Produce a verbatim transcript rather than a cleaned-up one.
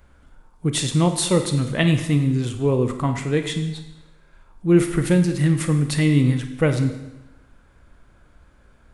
which is not certain of anything in this world of contradictions, would have prevented him from attaining his present